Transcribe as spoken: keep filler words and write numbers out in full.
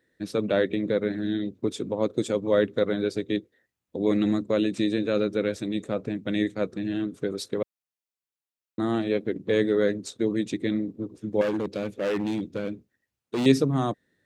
ये सब डाइटिंग कर रहे हैं, कुछ बहुत कुछ अवॉइड कर रहे हैं, जैसे कि वो नमक वाली चीज़ें ज़्यादातर ऐसे नहीं खाते हैं, पनीर खाते हैं, फिर उसके बाद ना, या फिर एग वेग्स जो भी चिकन बॉइल्ड होता है, फ्राइड नहीं होता है, तो ये सब हाँ